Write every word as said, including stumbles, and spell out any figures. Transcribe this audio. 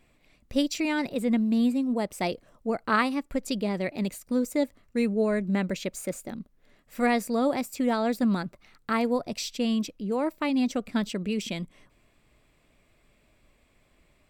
Patreon is an amazing website where I have put together an exclusive reward membership system. For as low as two dollars a month, I will exchange your financial contribution